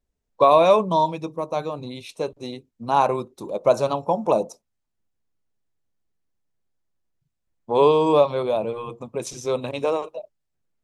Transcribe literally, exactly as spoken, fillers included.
Qual é o nome do protagonista de Naruto? É pra dizer o nome completo. Boa, meu garoto. Não precisou nem da.